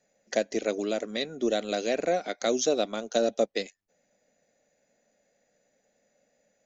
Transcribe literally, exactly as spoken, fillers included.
tancat irregularment durant la guerra a causa de manca de paper.